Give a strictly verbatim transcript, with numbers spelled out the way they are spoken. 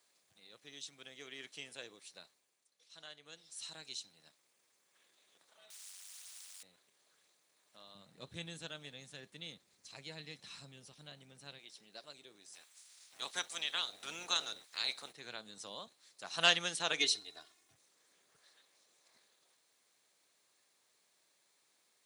옆에 계신 분에게 우리 이렇게 인사해 봅시다. 하나님은 살아계십니다. 네. 어, 옆에 있는 사람이랑 인사했더니 자기 할 일 다 하면서 하나님은 살아계십니다 막 이러고 있어요. 옆에 분이랑 눈과 눈 아이 컨택을 하면서 자, 하나님은 살아계십니다.